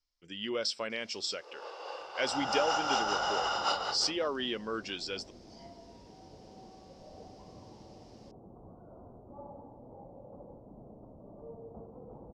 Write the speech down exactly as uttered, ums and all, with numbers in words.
of the U S financial sector. As we delve into the report, C R E emerges as the